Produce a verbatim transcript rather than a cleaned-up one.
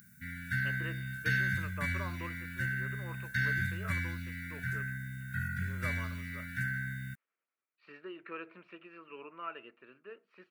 Yani direkt beşinci sınıftan sonra Anadolu Lisesi'ne giriyordun. Ortaokul ve liseyi Anadolu Lisesi'nde okuyordun. Bizim zamanımızda. Sizde ilköğretim sekiz yıl zorunlu hale getirildi. Siz